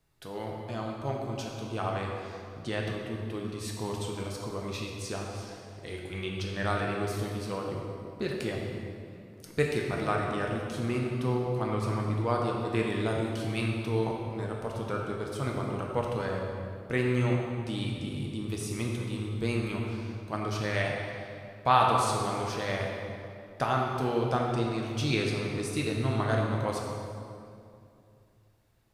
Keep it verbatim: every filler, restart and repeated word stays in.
È un po' un concetto chiave dietro tutto il discorso della scopa amicizia e quindi in generale di questo episodio. Perché? Perché parlare di arricchimento quando siamo abituati a vedere l'arricchimento nel rapporto tra due persone, quando un rapporto è pregno di, di, di investimento, di impegno, quando c'è pathos, quando c'è tanto, tante energie sono investite e non magari una cosa